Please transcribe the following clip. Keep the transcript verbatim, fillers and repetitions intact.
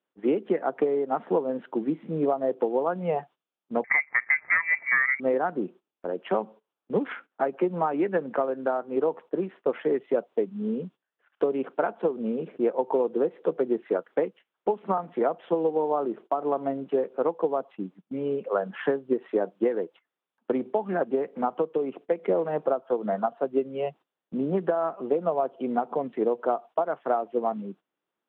Viete, aké je na Slovensku vysnívané povolanie? No, rady. Prečo? Nuž, aj keď má jeden kalendárny rok tristošesťdesiatpäť dní, z ktorých pracovných je okolo dvestopäťdesiatpäť, poslanci absolvovali v parlamente rokovacích dní len šesťdesiatdeväť. Pri pohľade na toto ich pekelné pracovné nasadenie mi nedá venovať im na konci roka parafrázovaný